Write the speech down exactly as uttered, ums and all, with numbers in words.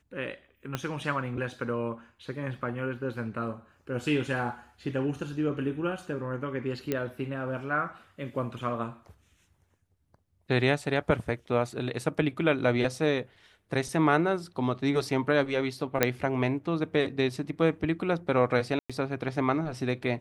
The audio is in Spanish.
Eh, no sé cómo se llama en inglés, pero sé que en español es Desdentado. Pero sí, o sea, si te gusta ese tipo de películas, te prometo que tienes que ir al cine a verla en cuanto salga. Sería, sería perfecto. As- el- Esa película la vi hace tres semanas. Como te digo, siempre había visto por ahí fragmentos de, pe- de ese tipo de películas, pero recién la he visto hace tres semanas, así de que